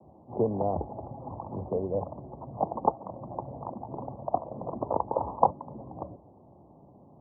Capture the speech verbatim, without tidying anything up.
You can, uh, let me show you this.